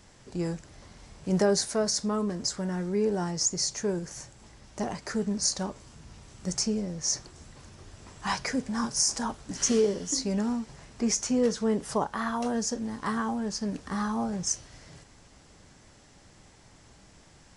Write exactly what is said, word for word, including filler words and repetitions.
you. In those first moments when I realized this truth, that I couldn't stop the tears. I could not stop the tears, you know. These tears went for hours and hours and hours.